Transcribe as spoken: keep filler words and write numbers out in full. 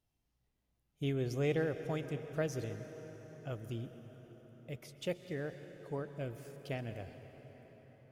He was later appointed President of the Exchequer Court of Canada.